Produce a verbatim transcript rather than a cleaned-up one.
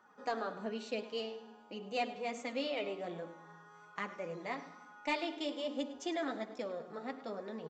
ಉತ್ತಮ ಭವಿಷ್ಯಕ್ಕೆ ವಿದ್ಯಾಭ್ಯಾಸವೇ ಅಡಿಗಲ್ಲು. ಆದ್ದರಿಂದ ಕಲಿಕೆಗೆ ಹೆಚ್ಚಿನ ಮಹತ್ವ ಮಹತ್ವವನ್ನು ನೀಡಿ.